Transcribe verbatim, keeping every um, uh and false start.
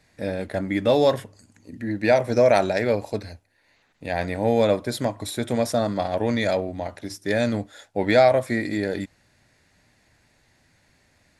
آه، كان بيدور، بي- بيعرف يدور على اللعيبة وياخدها. يعني هو لو تسمع قصته مثلا مع روني او مع كريستيانو، وبيعرف